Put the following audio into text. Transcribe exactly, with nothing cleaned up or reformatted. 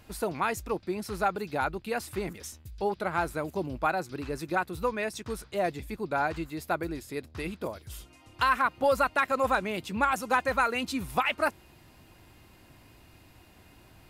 são mais propensos a brigar do que as fêmeas. Outra razão comum para as brigas de gatos domésticos é a dificuldade de estabelecer territórios. A raposa ataca novamente, mas o gato é valente e vai pra...